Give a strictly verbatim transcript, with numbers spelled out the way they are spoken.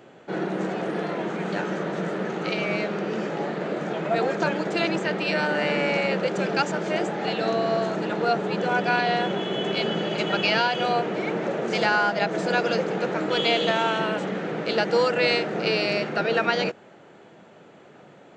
Ya. Eh, me gusta mucho la iniciativa de, de hecho, el Casa Fest, de, lo, de los huevos fritos acá en, en Baquedano, de la, de la persona con los distintos cajones en la, en la torre, eh, también la malla que